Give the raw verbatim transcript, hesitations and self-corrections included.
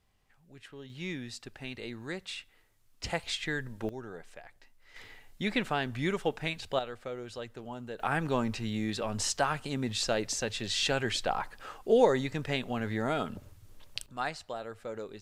which we'll use to paint a rich textured border effect. You can find beautiful paint splatter photos like the one that I'm going to use on stock image sites such as Shutterstock, or you can paint one of your own. My splatter photo is